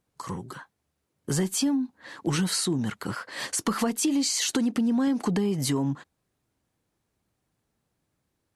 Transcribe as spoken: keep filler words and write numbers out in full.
круга. Затем, уже в сумерках, спохватились, что не понимаем, куда идем.